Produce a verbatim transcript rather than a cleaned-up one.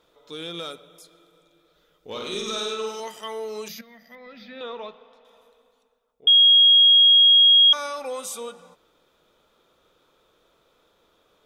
عطلت وإذا الوحوش حشرت والنار سجرت